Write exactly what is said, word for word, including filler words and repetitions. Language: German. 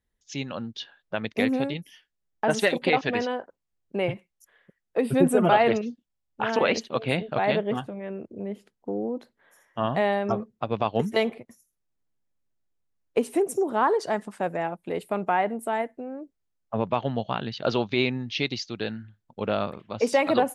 ziehen und damit Geld mhm. verdienen. Also das wäre okay für dich. Männer... Nee, ich finde es in beiden. Ach so, echt? Okay. In beide okay. Richtungen ah. nicht gut. Ah. Ähm, aber, aber warum? Ich denke, ich finde es moralisch einfach verwerflich von beiden Seiten. Aber warum moralisch? Also wen schädigst du denn? Oder was? Ich denke, also, dass